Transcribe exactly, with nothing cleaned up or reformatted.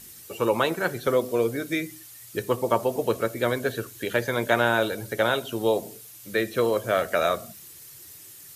solo Minecraft y solo Call of Duty. Y después poco a poco, pues prácticamente, si os fijáis en el canal, en este canal, subo, de hecho, o sea, cada